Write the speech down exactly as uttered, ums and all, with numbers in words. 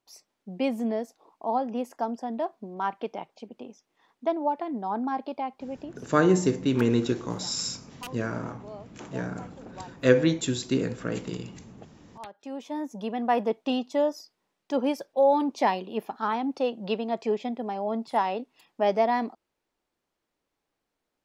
business, all these comes under market activities. Then what are non-market activities? Fire safety manager Yeah. course. How does it Yeah, work? That yeah. also one. Every Tuesday and Friday. Uh, tuitions given by the teachers to his own child. If I am take, giving a tuition to my own child, whether I'm